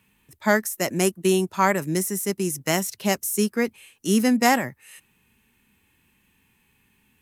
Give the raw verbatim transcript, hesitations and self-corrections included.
with perks that make being part of Mississippi's best-kept secret even better.